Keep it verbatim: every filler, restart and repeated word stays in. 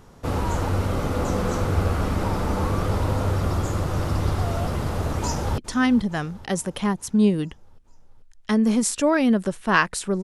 Time to them as the cats mewed. And the historian of the facts